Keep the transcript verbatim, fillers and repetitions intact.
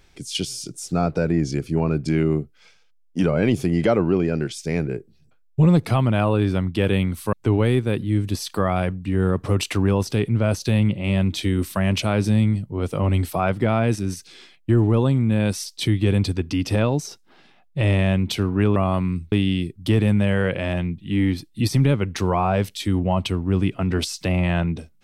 It's just, it's not that easy. If you want to do, you know, anything, you got to really understand it. One of the commonalities I'm getting from the way that you've described your approach to real estate investing and to franchising with owning Five Guys is your willingness to get into the details and to really um, get in there. And you you seem to have a drive to want to really understand